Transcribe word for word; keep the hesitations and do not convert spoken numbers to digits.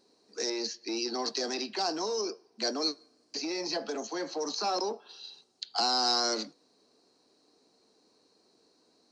este, norteamericano, ganó la presidencia, pero fue forzado a